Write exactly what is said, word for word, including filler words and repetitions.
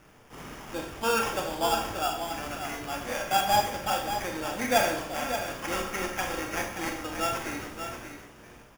the first of a lot of stuff. Like that. That, that's the type of thing. Like, we got to, we got to go through some of the next week, the left piece.